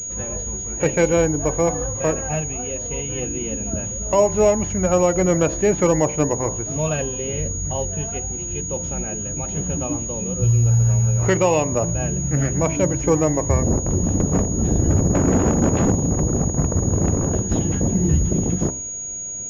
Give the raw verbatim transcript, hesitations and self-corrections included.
Təkərlərini baxaq. Hər bir şey yerli yerində. Alıcılarımız şimdi əlaqə nömrəsi deyin, sonra maşına baxaq siz. nol əlli altı yüz yetmiş iki doxsan əlli. Maşın Xırdalanda olur, özüm də Xırdalanda. Xırdalanda. Bəli. Maşına bir çöldən baxaq.